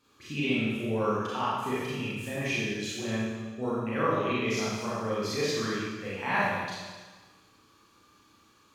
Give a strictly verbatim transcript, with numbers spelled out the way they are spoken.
competing for top fifteen finishes when ordinarily, based on Front Row's history, they haven't.